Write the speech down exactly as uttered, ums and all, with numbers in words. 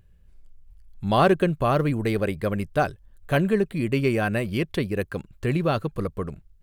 மாறுகண் பார்வை உடையவரை கவனித்தால் கண்களுக்கு இடையேயான ஏற்ற இறக்கம் தெளிவாகப் புலப்படும்.